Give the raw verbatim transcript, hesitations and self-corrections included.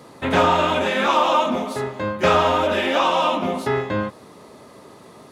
Gadeamus, Gadeamus.